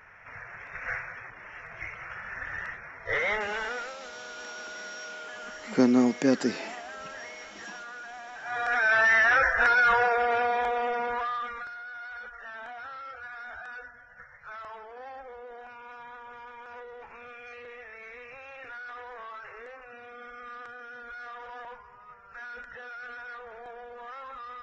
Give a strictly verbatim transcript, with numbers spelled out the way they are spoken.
Канал пятый.